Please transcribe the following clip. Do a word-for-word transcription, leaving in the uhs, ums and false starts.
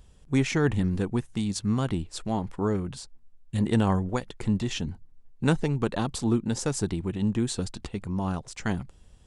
We assured him that with these muddy swamp roads, and in our wet condition, nothing but absolute necessity would induce us to take a mile's tramp.